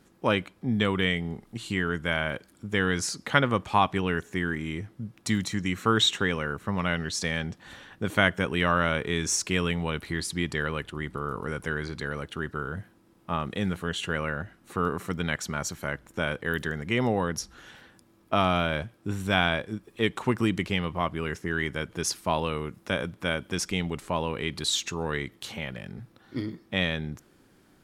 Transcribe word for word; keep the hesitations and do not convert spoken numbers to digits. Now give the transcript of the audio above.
like noting here that there is kind of a popular theory due to the first trailer, from what I understand, the fact that Liara is scaling what appears to be a derelict Reaper, or that there is a derelict Reaper um, in the first trailer for, for the next Mass Effect that aired during the Game Awards. Uh, that it quickly became a popular theory that this followed that that this game would follow a destroy canon, mm-hmm. and